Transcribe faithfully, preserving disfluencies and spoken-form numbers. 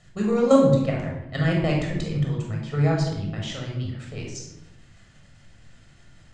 We were alone together, and I begged her to indulge my curiosity by showing me her face.